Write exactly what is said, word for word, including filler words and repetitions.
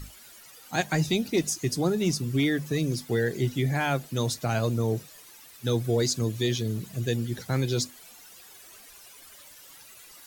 I, I think it's it's one of these weird things where if you have no style, no no voice, no vision, and then you kind of just